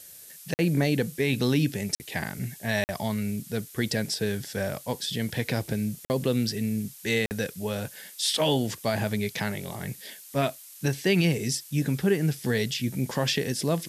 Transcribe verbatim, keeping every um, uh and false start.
they made a big leap into Cannes uh, on the pretense of uh, oxygen pickup and problems in beer that were solved by having a canning line. But the thing is, you can put it in the fridge, you can crush it, it's love,